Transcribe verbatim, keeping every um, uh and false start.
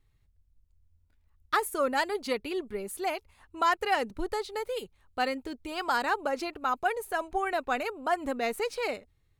આ સોનાનું જટિલ બ્રેસલેટ માત્ર અદ્ભુત જ નથી, પરંતુ તે મારા બજેટમાં પણ સંપૂર્ણપણે બંધ બેસે છે.